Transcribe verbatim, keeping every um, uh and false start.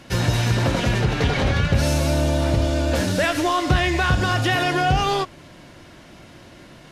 There's one thing about my jelly roll.